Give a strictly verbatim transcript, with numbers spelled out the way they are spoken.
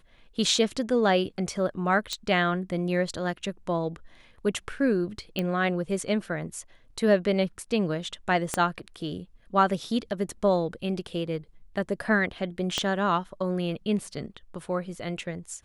He shifted the light until it marked down the nearest electric bulb, which proved, in line with his inference, to have been extinguished by the socket key, while the heat of its bulb indicated that the current had been shut off only an instant before his entrance.